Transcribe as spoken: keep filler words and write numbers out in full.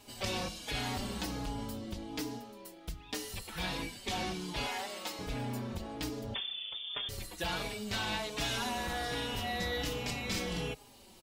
ให้กันไหมจำได้ไหม